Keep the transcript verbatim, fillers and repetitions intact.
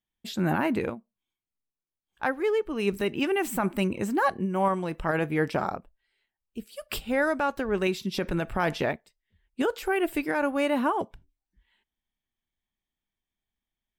that I do. I really believe that even if something is not normally part of your job, if you care about the relationship and the project, you'll try to figure out a way to help.